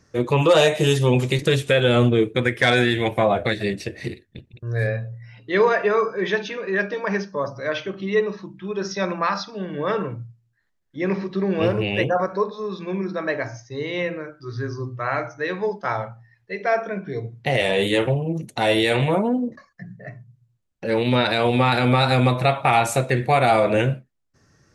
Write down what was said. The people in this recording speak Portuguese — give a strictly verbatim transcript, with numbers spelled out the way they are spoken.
Quando é que eles vão? O que que estão esperando? Quando é que horas eles vão falar com a gente? É. Eu, eu, eu já tinha, eu já tenho uma resposta. Eu acho que eu queria no futuro, assim, ó, no máximo um ano, ia no futuro um ano, Uhum. pegava todos os números da Mega Sena, dos resultados, daí eu voltava. Daí tava tranquilo. É, aí é um, aí é uma, é uma, é uma, é uma, é uma trapaça temporal, né?